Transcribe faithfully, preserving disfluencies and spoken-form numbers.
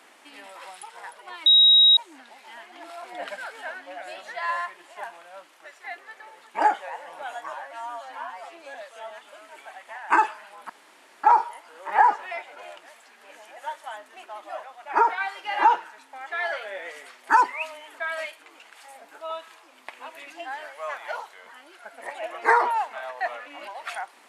Charlie, get up! Charlie! Charlie! Well, you do.